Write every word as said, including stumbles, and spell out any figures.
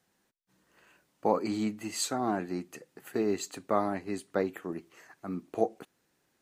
But he decided first to buy his bakery and put